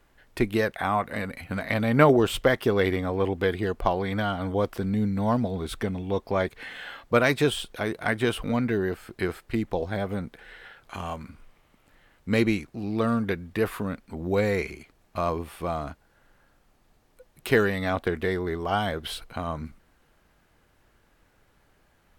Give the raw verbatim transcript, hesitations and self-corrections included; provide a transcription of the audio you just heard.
to get out, and, and and I know we're speculating a little bit here, Paulina, on what the new normal is going to look like, but I just I, I just wonder if if people haven't um, maybe learned a different way of uh, carrying out their daily lives. Um,